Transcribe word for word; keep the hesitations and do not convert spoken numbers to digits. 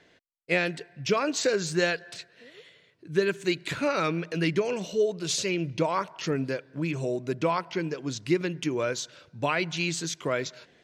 And John says that, that if they come and they don't hold the same doctrine that we hold, the doctrine that was given to us by Jesus Christ,